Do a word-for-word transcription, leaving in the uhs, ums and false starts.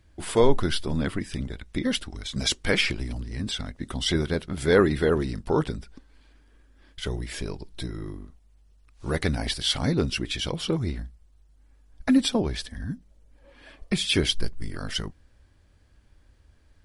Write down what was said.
focused on everything that appears to us, and especially on the inside. We consider that very, very important. So we fail to recognize the silence, which is also here. And it's always there. It's just that we are so